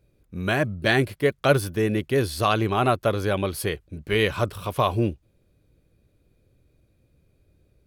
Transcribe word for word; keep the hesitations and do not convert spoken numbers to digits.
میں بینک کے قرض دینے کے ظالمانہ طرز عمل سے بے حد خفا ہوں۔